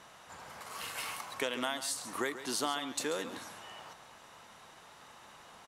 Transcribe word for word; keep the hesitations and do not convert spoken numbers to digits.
It's got a nice grape design to it.